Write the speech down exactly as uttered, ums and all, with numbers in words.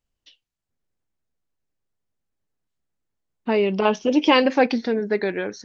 Hayır, dersleri kendi fakültemizde görüyoruz.